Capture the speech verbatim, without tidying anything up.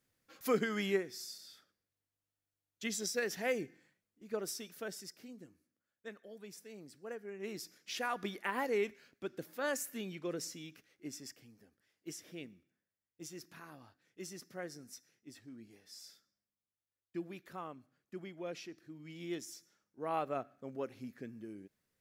for who he is. Jesus says, hey, you got to seek first his kingdom. Then all these things, whatever it is, shall be added. But the first thing you got to seek is his kingdom, is him, is his power, is his presence, is who he is. Do we come, do we worship who he is rather than what he can do?